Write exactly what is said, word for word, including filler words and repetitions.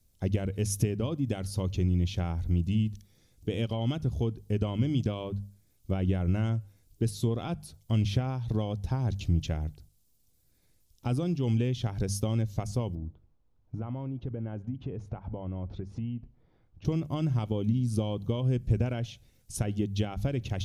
اگر استعدادی در ساکنین شهر میدید به اقامت خود ادامه میداد و اگر نه به سرعت آن شهر را ترک میکرد. از آن جمله شهرستان فسا بود. زمانی که به نزدیک استحبانات رسید، چون آن حوالی زادگاه پدرش سید جعفر کش